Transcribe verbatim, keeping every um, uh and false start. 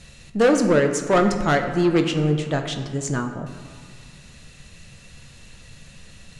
Those words formed part of the original introduction to this novel.